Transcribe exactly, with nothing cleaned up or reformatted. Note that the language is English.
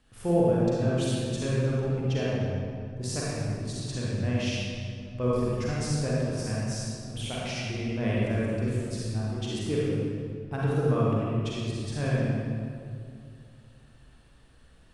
Former denotes determinable in general, the second is determination, both in a transcendental sense, abstraction being made of every difference in that which is given, and of the mode in which it is determined.